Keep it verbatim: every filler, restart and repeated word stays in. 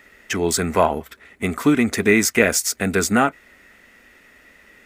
individuals involved, including today's guests, and does not